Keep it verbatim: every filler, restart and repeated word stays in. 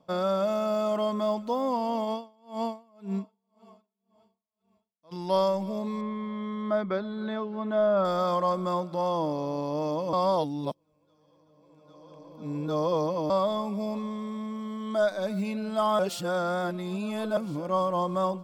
رمضان اللهم بلغنا رمضان اللهم أهل عشاني لهر رمضان